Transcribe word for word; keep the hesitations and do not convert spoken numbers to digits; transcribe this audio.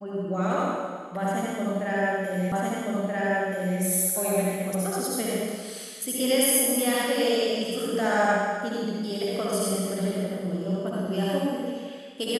igual, vas a encontrar, eh, vas a encontrar hoteles obviamente costosos, pero si quieres un viaje, disfrutar y quieres conocer, por ejemplo, como yo cuando viajo, que yo